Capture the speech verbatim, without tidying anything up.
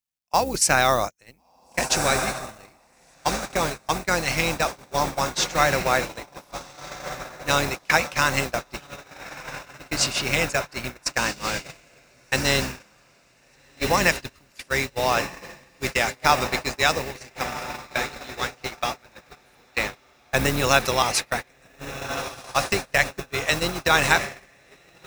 I would say, all right then, catch away, you can lead. I'm not going, I'm going to hand up the one one straight away to lead the front, knowing that Kate can't hand up to him. Because if she hands up to him, it's game over. And then you won't have to pull three wide without cover because the other horse is coming from the back and you won't keep up and they put the foot down. And then you'll have the last crack. I think that could be, and then you don't have